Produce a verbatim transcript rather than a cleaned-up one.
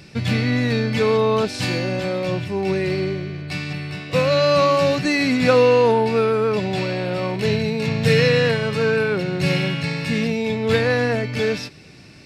You give yourself away. Oh, the overwhelming, never-ending, reckless